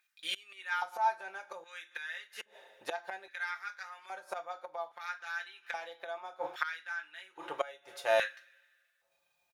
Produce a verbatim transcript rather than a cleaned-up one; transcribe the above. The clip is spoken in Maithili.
ई निराशाजनक होइत अछि जखन ग्राहक हमर सभक वफादारी कार्यक्रमक फायदा नहि उठबैत छथि।